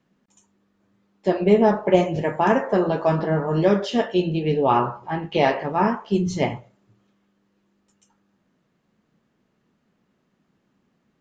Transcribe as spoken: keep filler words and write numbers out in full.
També va prendre part en la contrarellotge individual, en què acabà quinzè.